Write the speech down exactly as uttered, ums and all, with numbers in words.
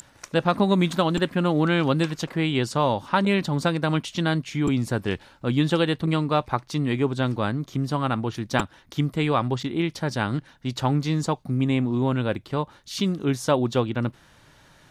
네, 박홍근 민주당 원내대표는 오늘 원내대책회의에서 한일 정상회담을 추진한 주요 인사들 어, 윤석열 대통령과 박진 외교부 장관, 김성한 안보실장, 김태효 안보실 일 차장, 정진석 국민의힘 의원을 가리켜 신을사오적이라는